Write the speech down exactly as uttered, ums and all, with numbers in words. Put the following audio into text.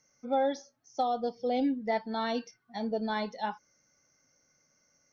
Rivers saw the film that night and the night after.